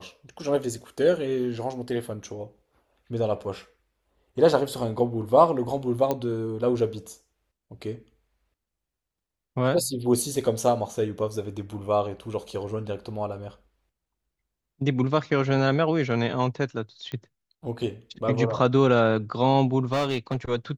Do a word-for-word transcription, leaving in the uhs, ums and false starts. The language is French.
Du coup, j'enlève les écouteurs et je range mon téléphone, tu vois. Je mets dans la poche. Et là, j'arrive sur un grand boulevard, le grand boulevard de là où j'habite. Ok? Je sais pas Ouais. si vous aussi c'est comme ça à Marseille ou pas, vous avez des boulevards et tout, genre qui rejoignent directement à la mer. Des boulevards qui rejoignent la mer, oui, j'en ai un en tête là tout de suite. Ok, bah Celui du voilà. Prado, là, grand boulevard, et quand tu vois toutes